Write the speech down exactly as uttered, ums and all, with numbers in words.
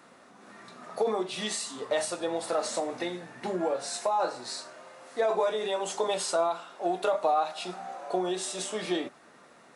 Como eu disse, essa demonstração tem duas fases e agora iremos começar outra parte com esse sujeito.